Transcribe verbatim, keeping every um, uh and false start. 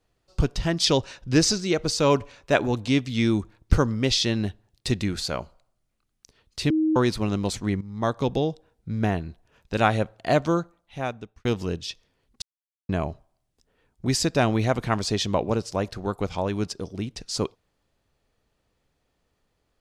potential, this is the episode that will give you permission to do so. Tim Storey is one of the most remarkable men that I have ever had the privilege to know. We sit down, we have a conversation about what it's like to work with Hollywood's elite. So